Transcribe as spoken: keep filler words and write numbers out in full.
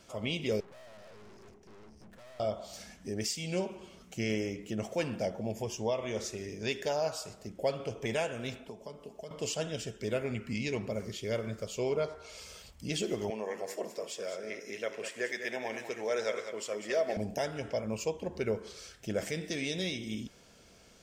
familia, de cada vecino que, que nos cuenta cómo fue su barrio hace décadas, este, cuánto esperaron esto, cuántos, cuántos años esperaron y pidieron para que llegaran estas obras. Y eso es lo que uno reconforta, o sea, es, es la posibilidad que tenemos en estos lugares de responsabilidad, momentáneos para nosotros, pero que la gente viene y